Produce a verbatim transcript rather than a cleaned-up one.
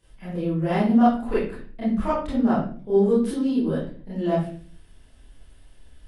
and they ran him up quick and propped him up over to leeward and left